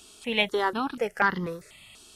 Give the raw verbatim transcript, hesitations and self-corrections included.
Fileteador de carne.